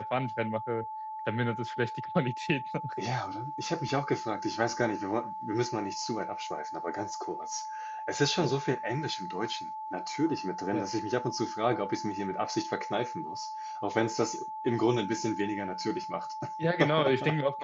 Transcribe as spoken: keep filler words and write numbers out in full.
Bahnentfernen mache, dann mindert das vielleicht die Qualität noch. Ja, oder? Ich habe mich auch gefragt, ich weiß gar nicht, wir, wollen- wir müssen mal nicht zu weit abschweifen, aber ganz kurz. Es ist schon so viel Englisch im Deutschen natürlich mit drin, Ja. dass ich mich ab und zu frage, ob ich es mir hier mit Absicht verkneifen muss. Auch wenn es das im Grunde ein bisschen weniger natürlich macht. Ja, genau. Ich denke mir auch